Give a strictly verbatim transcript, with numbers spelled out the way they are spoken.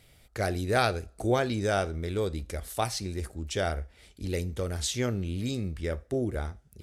calidad, cualidad melódica, fácil de escuchar y la entonación limpia, pura,